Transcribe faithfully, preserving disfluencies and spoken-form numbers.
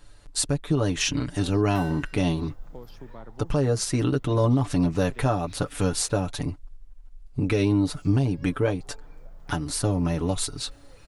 Speculation is a round game. The players see little or nothing of their cards at first starting. Gains may be great, and so may losses.